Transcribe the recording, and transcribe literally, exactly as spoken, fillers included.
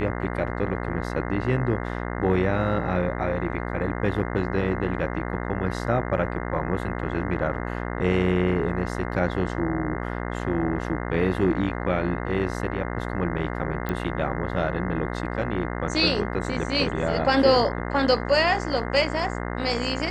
a aplicar todo lo que me estás diciendo. Voy a, a, a verificar el peso pues de, del gatico como está, para que podamos entonces mirar eh, en este caso su, su, su peso y cuál es, sería pues como el medicamento, si le vamos a dar el meloxicam y cuántas Sí, gotas sí, le sí, sí. podría Cuando, cuando puedas lo pesas, me dices